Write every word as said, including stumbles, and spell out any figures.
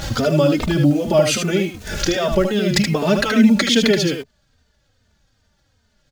દુકાન માલિકને બૂમો પાડશો નહીં, તે આપણને અહીંથી બહાર કાઢી મૂકી શકે છે.